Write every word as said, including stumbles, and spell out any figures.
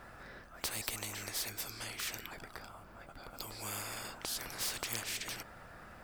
taking in this information, the words and the suggestion.